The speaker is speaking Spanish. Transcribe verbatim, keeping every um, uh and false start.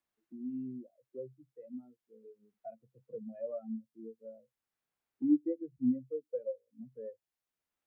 sí, sí hay sistemas eh, para que se promuevan, así, o sea, sí tiene crecimiento, pero no sé,